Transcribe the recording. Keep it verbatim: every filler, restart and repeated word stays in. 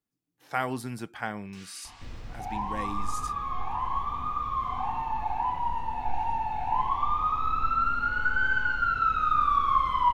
thousands of pounds has been raised.